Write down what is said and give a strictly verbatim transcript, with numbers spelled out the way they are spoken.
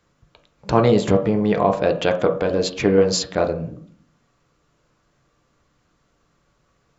Tony is dropping me off at Jacob Ballas Children's Garden